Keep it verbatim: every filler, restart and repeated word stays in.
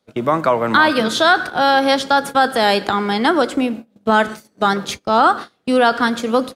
բան կարող են։ Այո, շատ հեշտացված է այդ ամենը, ոչ մի բարդ բան չկա, յուրաքանչյուր ոք